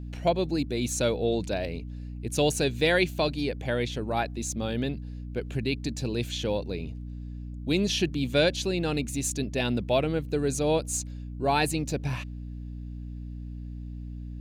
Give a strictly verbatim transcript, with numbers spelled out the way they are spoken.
probably be so all day. It's also very foggy at Perisher right this moment, but predicted to lift shortly. Winds should be virtually non-existent down the bottom of the resorts, rising to perhaps